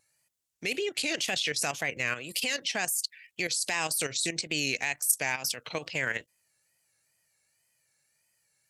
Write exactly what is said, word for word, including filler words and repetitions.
maybe you can't trust yourself right now. You can't trust your spouse or soon-to-be ex-spouse or co-parent.